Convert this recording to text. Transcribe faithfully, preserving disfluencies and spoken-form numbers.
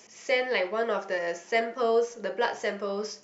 send like one of the samples the blood samples